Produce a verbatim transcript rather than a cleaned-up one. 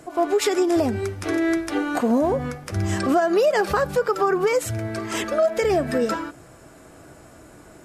Păpușă din lemn. Cum? Vă miră faptul că vorbesc? Nu trebuie.